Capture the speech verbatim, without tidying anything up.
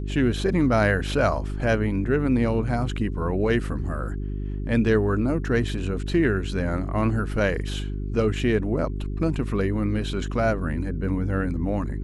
She was sitting by herself, having driven the old housekeeper away from her, and there were no traces of tears then on her face, though she had wept plentifully when Missus Clavering had been with her in the morning.